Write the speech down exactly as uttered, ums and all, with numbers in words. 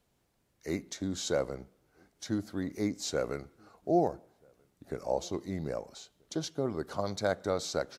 eight two seven, two three eight seven, or you can also email us. Just go to the Contact Us section.